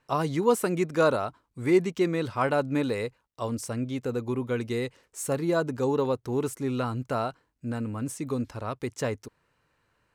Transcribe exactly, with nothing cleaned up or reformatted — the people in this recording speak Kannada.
ಆ ಯುವ ಸಂಗೀತ್ಗಾರ ವೇದಿಕೆ ಮೇಲ್ ಹಾಡಾದ್ಮೇಲೆ ಅವ್ನ್ ಸಂಗೀತದ ಗುರುಗಳ್ಗೆ ಸರ್ಯಾದ್ ಗೌರವ ತೋರ್ಸ್ಲಿಲ್ಲ ಅಂತ ನನ್ ಮನ್ಸಿಗೊಂಥರ ಪೆಚ್ಚಾಯ್ತು.